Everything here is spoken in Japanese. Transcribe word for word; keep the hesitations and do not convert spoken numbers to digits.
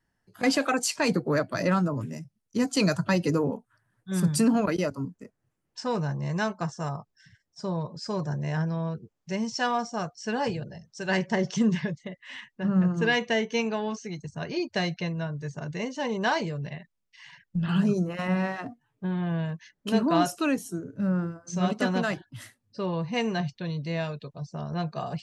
会社から近いとこをやっぱ選んだもんね。家賃が高いけど、そっちうん。の方がいいやと思って。そうだね。なんかさ、そう、そうだね。あの、電車はさ、辛いよね。辛い体験だよね。なんか辛うん。い体験が多すぎてさ、いい体験なんてさ、電車にないよね。うん。ないね。うん。なんか、基本ストレス、うん、そう、乗あとはな、りたくない。そう、変な人に出会うとかさ、なんか